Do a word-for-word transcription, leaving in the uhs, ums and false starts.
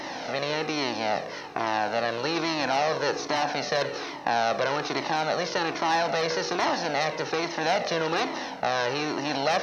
Miniati uh, uh, that I'm leaving and all of that stuff, he said, uh, but I want you to come at least on a trial basis. And that was an act of faith for that gentleman. Uh, he, he left